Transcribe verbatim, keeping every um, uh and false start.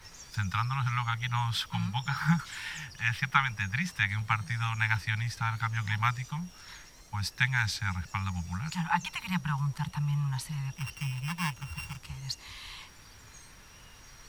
Centrándonos en lo que aquí nos convoca, es ciertamente triste que un partido negacionista del cambio climático pues tenga ese respaldo popular. Claro, aquí te quería preguntar también una serie de cuestiones, ¿no? Como profesor que eres.